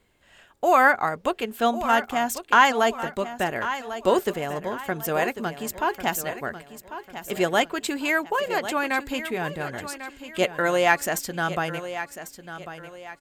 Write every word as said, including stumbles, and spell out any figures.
Or our book and film or podcast, and I Like podcast, the Book Better, like both available better. from like Zoetic Monkeys Podcast Network. Monkeys podcast if you like what you hear, why not like join our Patreon donors? Get early access to non-binary